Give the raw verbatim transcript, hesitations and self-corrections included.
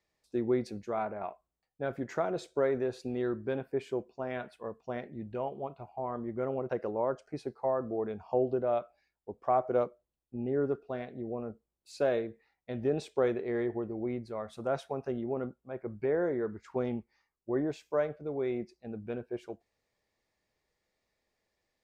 The weeds have dried out. Now, if you're trying to spray this near beneficial plants or a plant you don't want to harm, you're going to want to take a large piece of cardboard and hold it up or prop it up near the plant you want to save, and then spray the area where the weeds are. So that's one thing. You want to make a barrier between where you're spraying for the weeds and the beneficial